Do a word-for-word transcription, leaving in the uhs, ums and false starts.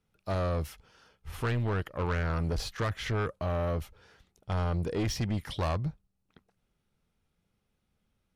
of framework around the structure of um, the A C B club